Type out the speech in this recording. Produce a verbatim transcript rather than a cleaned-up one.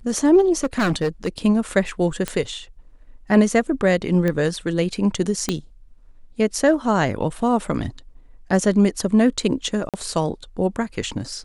The salmon is accounted the king of freshwater fish, and is ever bred in rivers relating to the sea, yet so high or far from it, as admits of no tincture of salt or brackishness.